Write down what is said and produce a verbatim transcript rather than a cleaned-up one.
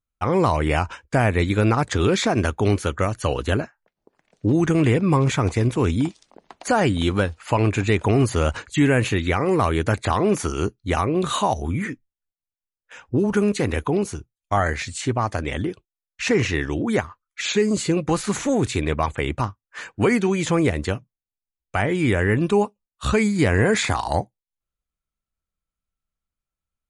杨老爷带着一个拿折扇的公子哥走进来，吴征连忙上前作揖，再一问，方知这公子居然是杨老爷的长子杨浩玉。吴征见这公子二十七八的年龄，甚是儒雅，身形不似父亲那帮肥胖，唯独一双眼睛，白眼人多，黑眼人少。